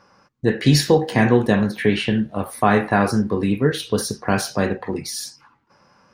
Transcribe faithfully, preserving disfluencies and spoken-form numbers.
The peaceful candle demonstration of five thousand believers was suppressed by the police.